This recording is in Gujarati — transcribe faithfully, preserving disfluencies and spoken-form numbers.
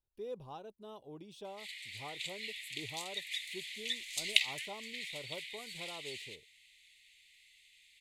તે ભારતના ઓડિશા, ઝારખંડ, બિહાર, સિક્કિમ અને આસામની સરહદ પણ ધરાવે છે.